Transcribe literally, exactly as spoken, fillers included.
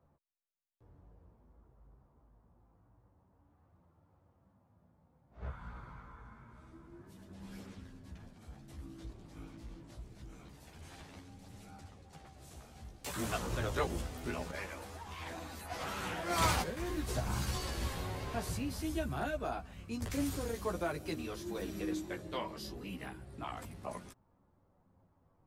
Pero tú lo veo. Berta. Así se llamaba. Intento recordar que Dios fue el que despertó su ira. No importa.